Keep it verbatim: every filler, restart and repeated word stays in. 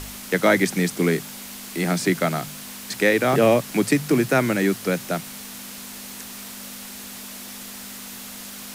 Ja kaikista niistä tuli ihan sikana skeidaa. Mutta sitten tuli tämmönen juttu, että